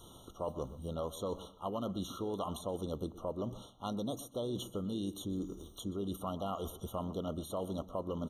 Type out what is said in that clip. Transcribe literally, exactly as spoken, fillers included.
problem, you know. So I want to be sure that I'm solving a big problem. And the next stage for me to to really find out if, if I'm going to be solving a problem and